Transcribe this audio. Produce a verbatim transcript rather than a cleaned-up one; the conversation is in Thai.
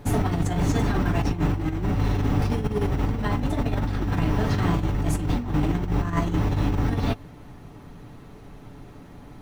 สบายใจที่จะทำอะไรขนาดนั้นคือคุณบาสไม่จำเป็นต้องทำอะไรเพื่อใครแต่สิ่งที่หมอแนะนำไปเพื่อให้